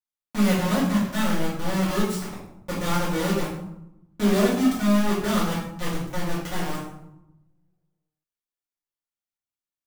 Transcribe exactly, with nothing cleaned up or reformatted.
Menurut kata Paulus kepada mereka, Tuhan itu dapat daripada kalah.